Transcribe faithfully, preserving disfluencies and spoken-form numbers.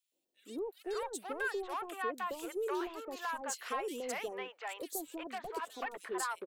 लोग कोना झोंकिया के आटा के दही मिला के खाय छै, नहीं जाइन एकर स्वाद बड़ खराब